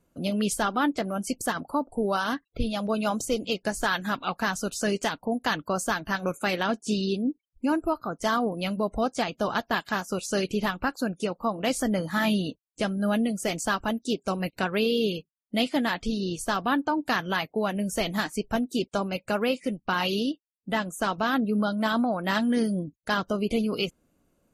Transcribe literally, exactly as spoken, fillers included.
ยังมีชาวบ้านจำนวนสิบสามครอบครัวที่ยังบ่ยอมเซ็นเอกสารรับเอาค่าชดเชยจากโครงการก่อสร้างทางรถไฟลาวจีนย้อนพวกเขาเจ้ายังบ่พอใจต่ออัตราค่าชดเชยที่ทางภาคส่วนเกี่ยวข้องได้เสนอให้จำนวน หนึ่งแสนยี่สิบพัน กีบต่อเมตรกะเรในขณะที่ชาวบ้านต้องการหลายกว่า หนึ่งแสนห้าสิบพัน กีบต่อเมตรกะเรขึ้นไปดังชาวบ้านอยู่เมืองนาโมนางหนึ่งกล่าวต่อวิทยุ